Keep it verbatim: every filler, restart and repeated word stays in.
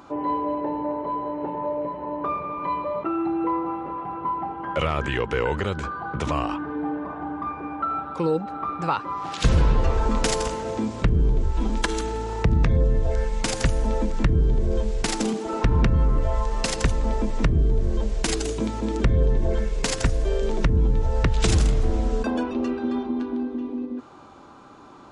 Rádio Beograd dva. Klub dva.